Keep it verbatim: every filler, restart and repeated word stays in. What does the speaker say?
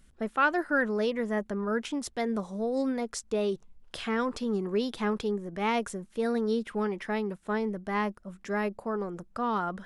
My father heard later that the merchant spent the whole next day counting and recounting the bags and filling each one and trying to find the bag of dried corn on the cob.